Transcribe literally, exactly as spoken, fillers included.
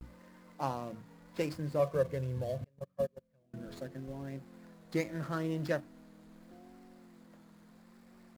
Um, Jason Zucker of Getting Malkin, Ricardo in their second line. Gantenheim and Jeff